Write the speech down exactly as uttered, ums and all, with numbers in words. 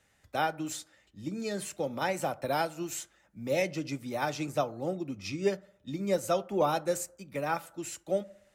Dados, linhas com mais atrasos, média de viagens ao longo do dia, linhas autuadas e gráficos com